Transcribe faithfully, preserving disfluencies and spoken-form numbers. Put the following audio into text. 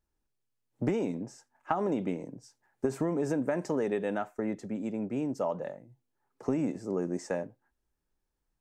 Beans? How many beans? This room isn't ventilated enough for you to be eating beans all day. Please, Lily said.